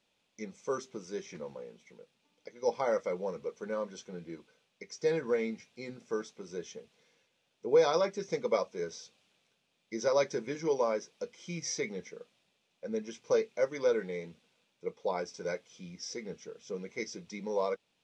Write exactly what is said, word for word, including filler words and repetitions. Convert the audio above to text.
in first position on my instrument. I could go higher if I wanted, but for now I'm just going to do extended range in first position. The way I like to think about this is I like to visualize a key signature and then just play every letter name that applies to that key signature. So in the case of D melodic,